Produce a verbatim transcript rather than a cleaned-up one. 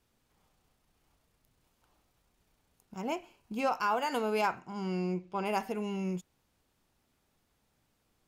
¿Vale? Yo ahora no me voy a mm, poner a hacer un